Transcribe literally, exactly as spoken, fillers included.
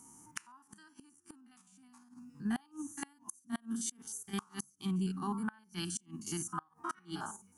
After his conviction, Langford's membership status in the organization is not clear.